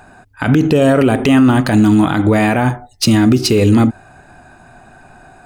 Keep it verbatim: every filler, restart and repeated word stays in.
Abi tero latina ka nongo agwera ceng abicel